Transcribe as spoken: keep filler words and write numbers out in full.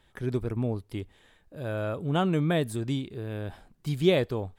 credo per molti, eh, un anno e mezzo di eh, divieto